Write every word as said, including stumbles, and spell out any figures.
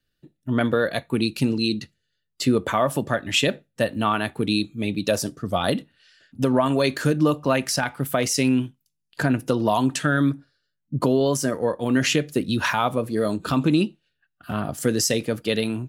Remember, equity can lead to a powerful partnership that non-equity maybe doesn't provide. The wrong way could look like sacrificing kind of the long-term goals or ownership that you have of your own company uh, for the sake of getting